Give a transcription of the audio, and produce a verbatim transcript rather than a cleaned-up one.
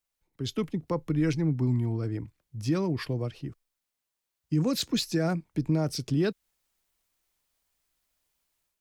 Преступник по-прежнему был неуловим. Дело ушло в архив. И вот спустя пятнадцать лет